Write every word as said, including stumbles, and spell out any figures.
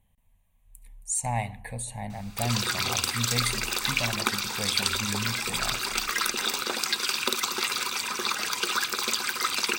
Sine, cosine and tangent are three basic trigonometric equations unique to us.